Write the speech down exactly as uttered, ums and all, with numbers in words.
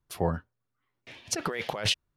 for? It's a great question.